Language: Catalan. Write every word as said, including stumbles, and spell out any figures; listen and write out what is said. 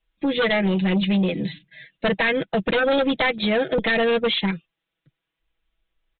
pujaran els anys vinents. Per tant, el preu de l'habitatge encara ha de baixar.